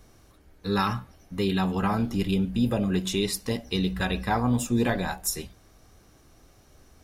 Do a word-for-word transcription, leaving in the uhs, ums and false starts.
Là dei lavoranti riempivano le ceste e le caricavano sui ragazzi.